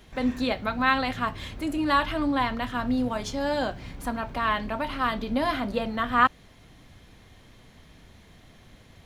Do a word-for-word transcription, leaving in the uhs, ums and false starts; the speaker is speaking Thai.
เป็นเกียรติมากๆเลยค่ะจริงๆแล้วทางโรงแรมนะคะมีวอยเชอร์สำหรับการรับประทานดินเนอร์อาหารเย็นนะคะ